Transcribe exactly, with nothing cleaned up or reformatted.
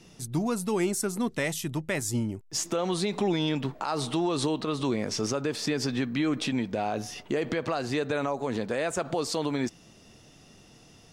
duas doenças no teste do pezinho. Estamos incluindo as duas outras doenças, a deficiência de biotinidase e a hiperplasia adrenal congênita. Essa é a posição do Ministério.